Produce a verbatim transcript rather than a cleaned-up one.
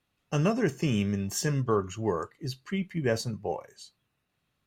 Another theme in Simberg's work is prepubescent boys.